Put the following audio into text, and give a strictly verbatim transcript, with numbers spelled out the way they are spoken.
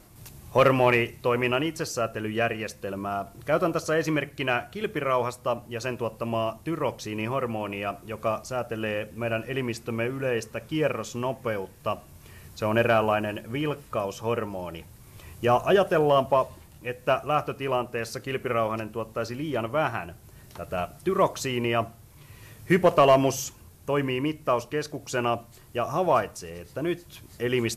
hormonitoiminnan itsesäätelyjärjestelmää. Käytän tässä esimerkkinä kilpirauhasta ja sen tuottamaa tyroksiinihormonia, joka säätelee meidän elimistömme yleistä kierrosnopeutta. Se on eräänlainen vilkkaushormoni. Ja ajatellaanpa, että lähtötilanteessa kilpirauhanen tuottaisi liian vähän tätä tyroksiinia. Hypotalamus toimii mittauskeskuksena ja havaitsee, että nyt elimistö